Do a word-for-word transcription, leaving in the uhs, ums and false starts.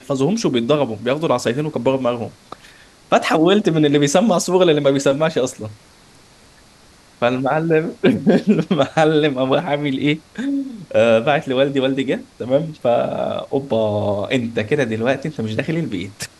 بيحفظوهمش وبيتضربوا، بياخدوا العصايتين وكبروا دماغهم. فتحولت من اللي بيسمع صورة للي ما بيسمعش اصلا. فالمعلم المعلم قام راح عامل ايه؟ آه بعت لوالدي، والدي جه تمام، فا اوبا انت كده دلوقتي انت مش داخل البيت.